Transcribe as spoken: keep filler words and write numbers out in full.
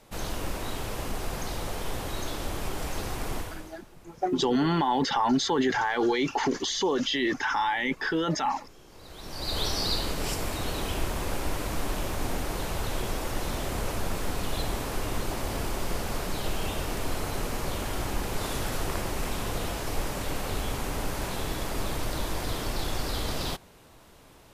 绒毛长硕苣苔为苦硕苣苔科长。